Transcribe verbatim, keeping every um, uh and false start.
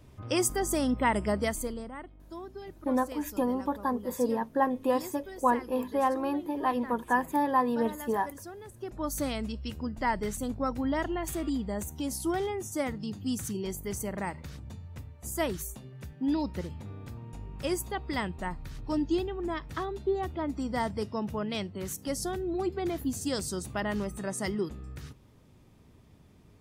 Esta se encarga de acelerar todo el proceso. Una cuestión importante sería plantearse cuál es realmente la importancia de la diversidad. Para las personas que poseen dificultades en coagular las heridas que suelen ser difíciles de cerrar. seis. Nutre. Esta planta contiene una amplia cantidad de componentes que son muy beneficiosos para nuestra salud.